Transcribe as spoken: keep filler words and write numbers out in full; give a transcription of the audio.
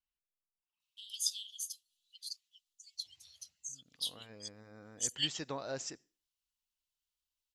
Ouais, et plus c'est dans, ah, c'est